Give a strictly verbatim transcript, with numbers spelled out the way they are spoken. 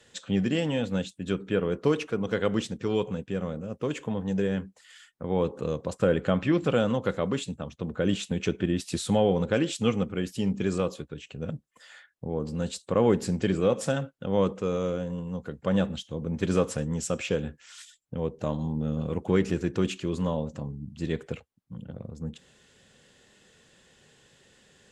к внедрению, значит, идет первая точка, ну, как обычно, пилотная первая, да, точку мы внедряем. Вот, поставили компьютеры, ну, как обычно, там, чтобы количественный учет перевести с суммового на количество, нужно провести инвентаризацию точки, да. Вот, значит, проводится инвентаризация, вот, ну, как понятно, что об инвентаризации не сообщали. Вот, там, руководитель этой точки узнал, там, директор, значит,